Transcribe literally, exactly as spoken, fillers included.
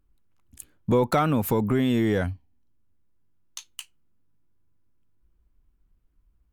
Volcano for green area.